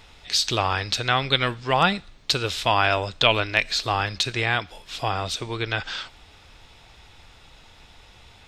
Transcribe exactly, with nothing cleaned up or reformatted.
next line. So now I'm going to write to the file $next line to the output file. So we're going to